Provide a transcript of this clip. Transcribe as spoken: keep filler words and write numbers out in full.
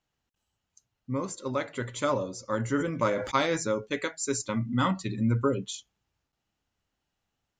Most electric cellos are driven by a piezo pickup system mounted in the bridge.